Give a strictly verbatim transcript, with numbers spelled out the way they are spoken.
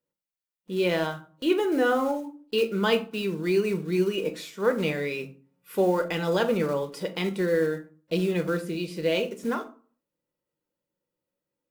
Yeah, even though it might be really, really extraordinary for an eleven-year-old to enter a university today, it's not